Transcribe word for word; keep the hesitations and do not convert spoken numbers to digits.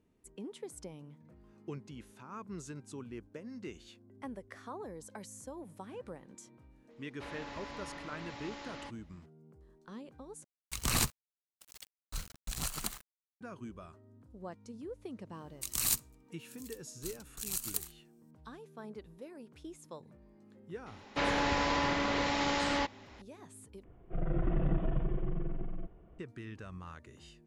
It's interesting. Und die Farben sind so lebendig. And the colors are so vibrant. Mir gefällt auch das kleine Bild da drüben. I also darüber. What do you think about it? Ich finde es sehr friedlich. I find it very peaceful. Ja. Yes, it. Die Bilder mag ich.